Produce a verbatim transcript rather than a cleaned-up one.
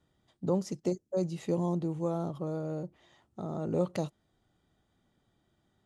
Donc c'était très différent de voir, heu heu, leur quart